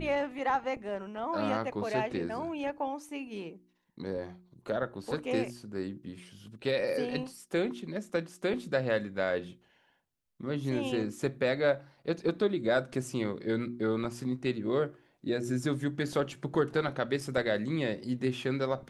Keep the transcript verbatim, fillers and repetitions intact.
ia virar vegano, não ia Ah, ter com coragem, certeza. não ia conseguir. É, cara, com certeza Porque, isso daí, bichos. Porque é, é sim, distante, né? Você tá distante da realidade. Imagina, você, sim, você pega. Eu, eu tô ligado que assim, eu, eu, eu nasci no interior e às vezes eu vi o pessoal, tipo, cortando a cabeça da galinha e deixando ela